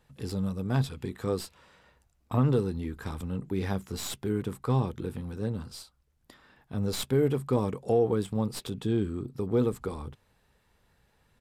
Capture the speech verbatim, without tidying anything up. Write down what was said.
is another matter, because under the new covenant we have the Spirit of God living within us. And the Spirit of God always wants to do the will of God.